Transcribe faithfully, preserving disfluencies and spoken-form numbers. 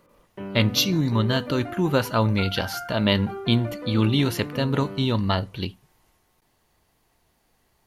En ĉiuj monatoj pluvas aŭ neĝas, tamen int julio-septembro iom malpli.